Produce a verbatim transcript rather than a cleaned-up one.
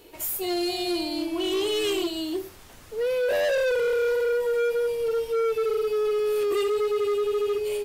Sim, oui. Oui.